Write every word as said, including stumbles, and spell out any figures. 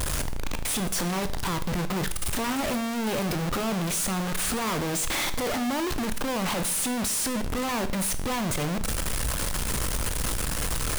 Since a light poplar would far and near in the grimy summer flowers that a moment before had seemed so bright and splendid,